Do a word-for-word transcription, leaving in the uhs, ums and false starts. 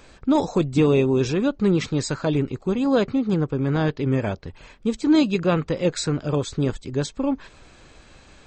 Но, хоть дело его и живет, нынешние Сахалин и Курилы отнюдь не напоминают Эмираты. Нефтяные гиганты Эксон, Роснефть и Газпром